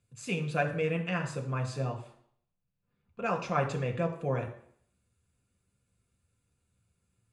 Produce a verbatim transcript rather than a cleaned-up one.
It seems I've made an ass of myself, but I'll try to make up for it.